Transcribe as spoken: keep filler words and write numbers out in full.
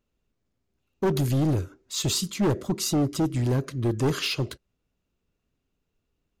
Hauteville se situe à proximité du lac de Der Chantecoq.